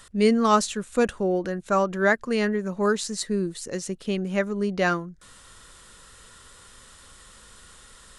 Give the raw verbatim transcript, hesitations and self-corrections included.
Min lost her foothold and fell directly under the horses' hooves as they came heavily down.